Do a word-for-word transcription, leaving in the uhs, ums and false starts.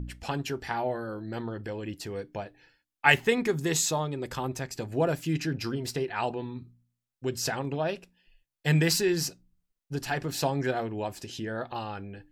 punch or power or memorability to it, but I think of this song in the context of what a future Dream State album would sound like. And this is the type of song that I would love to hear on